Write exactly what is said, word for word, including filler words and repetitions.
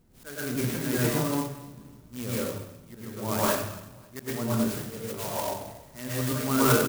Because you don't, you know, you're the one. You're the one that's going to do it all. And it's one of the